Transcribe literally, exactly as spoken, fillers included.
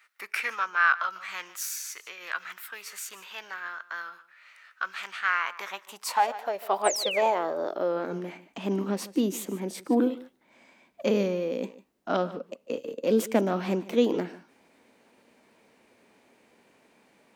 bekymre mig om, hans, øh, om han fryser sine hænder, og om han har det rigtige tøj på i forhold til vejret, og om han nu har spist, som han skulle. Øh, og øh, elsker, når han griner.